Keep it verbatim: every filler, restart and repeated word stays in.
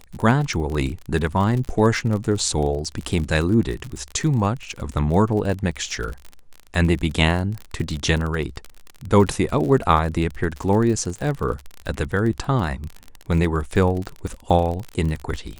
Gradually, the divine portion of their souls became diluted with too much of the mortal admixture, and they began to degenerate. Though to the outward eye they appeared glorious as ever, at the very time when they were filled with all iniquity.